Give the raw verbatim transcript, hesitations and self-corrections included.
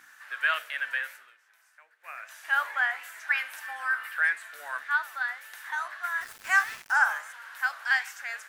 Develop innovative solutions. Help us. Help us. Transform. Transform. Help us. Help us. Help us. Help us transform.